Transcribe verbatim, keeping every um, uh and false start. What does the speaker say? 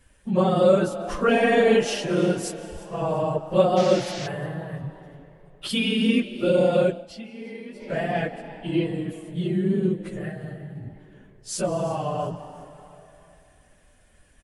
Most precious Papa's man, keep the tears back if you can. Sob